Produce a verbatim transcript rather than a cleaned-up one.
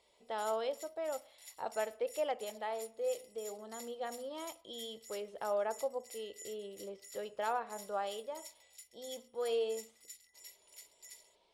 Todo eso, pero aparte que la tienda es de, de una amiga mía y pues ahora como que eh, le estoy trabajando a ella y pues